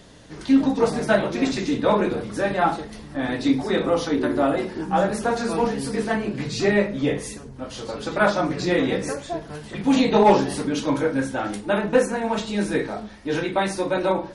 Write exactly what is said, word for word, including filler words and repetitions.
Kilku prostych zdań. Oczywiście dzień dobry, do widzenia, e, dziękuję, proszę i tak dalej, ale wystarczy złożyć sobie zdanie, gdzie jest. Na przykład, przepraszam, gdzie jest. I później dołożyć sobie już konkretne zdanie. Nawet bez znajomości języka. Jeżeli Państwo będą